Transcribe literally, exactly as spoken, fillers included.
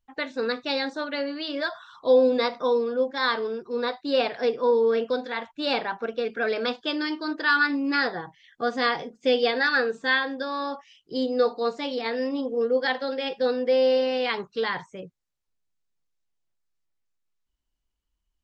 personas que hayan sobrevivido o, una, o un lugar, un- una tierra, eh, o encontrar tierra, porque el problema es que no encontraban nada, o sea, seguían avanzando y no conseguían ningún lugar donde, donde anclarse.